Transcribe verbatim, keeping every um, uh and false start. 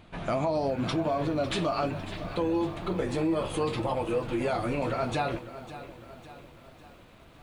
然后我们厨房现在基本按都跟北京的所有煮饭，我觉得不一样，因为我是按家里。